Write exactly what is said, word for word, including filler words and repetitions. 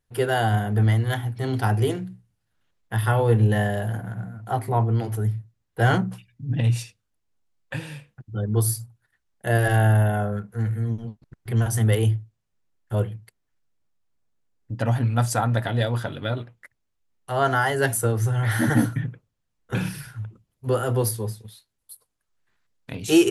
كده بما اننا احنا اتنين متعادلين، احاول آه، اطلع بالنقطة دي. تمام. ماشي. طيب بص. آه، م- م- ممكن مثلا يبقى ايه؟ هقول لك. انت روح المنافسة عندك عالية قوي، خلي بالك. اه انا عايز اكسب بصراحة. ب- بص بص بص. ايه ماشي.